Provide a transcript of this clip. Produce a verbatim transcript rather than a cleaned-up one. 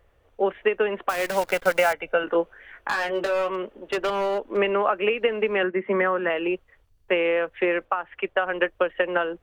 ਉਸ ਦੇ ਤੋਂ ਇੰਸਪਾਇਰਡ ਹੋ ਕੇ ਤੁਹਾਡੇ ਆਰਟੀਕਲ ਤੋਂ। ਐਂਡ ਜਦੋਂ ਮੈਨੂੰ ਅਗਲੇ ਹੀ ਦਿਨ ਦੀ ਮਿਲਦੀ ਸੀ ਮੈਂ ਉਹ ਲੈ ਲਈ ਅਤੇ ਫਿਰ ਪਾਸ ਕੀਤਾ ਹੰਡਰਡ ਪਰਸੈਂਟ ਨਾਲ।